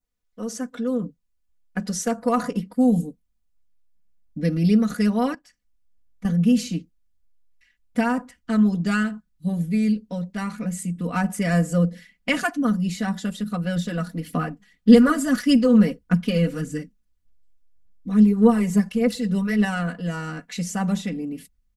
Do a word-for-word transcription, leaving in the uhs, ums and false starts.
לא עושה כלום. את עושה כוח עיכוב. במילים אחרות, תרגישי. תת המודע הוביל אותך לסיטואציה הזאת. איך את מרגישה עכשיו שחבר שלך נפרד? למה זה הכי דומה, הכאב הזה? אמרה לי, וואי, זה הכאב שדומה ל... ל... כשסבא שלי נפרד.